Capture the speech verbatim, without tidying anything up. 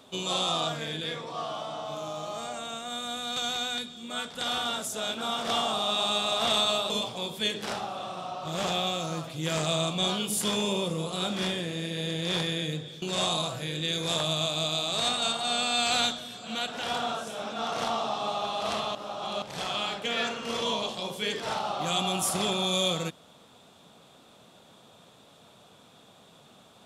الله لواءك متى سنراح فداك يا منصور أمين الله لواءك متى سنراك الروح فداك يا منصور